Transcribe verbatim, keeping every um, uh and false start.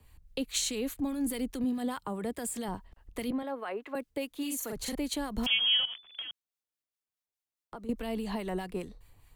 एक शेफ म्हणून जरी तुम्ही मला आवडत असला तरी मला वाईट वाटतंय की स्वच्छतेच्या अभाव अभिप्राय लिहायला लागेल.